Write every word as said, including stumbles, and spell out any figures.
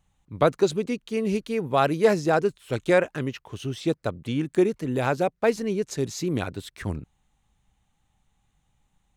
بدقٕسمتی كِنۍ ہیٚکہ واریاہ زیادٕ ژۄکیر امِچ خصوٗصیت تبدیل کٔرتھ، لہذا پزِ نہٕ یہِ ژھٔرسٕے میادس کھیوٚن۔